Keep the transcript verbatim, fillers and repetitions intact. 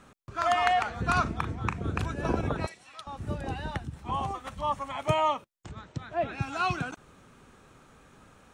نتواصل مع بعض.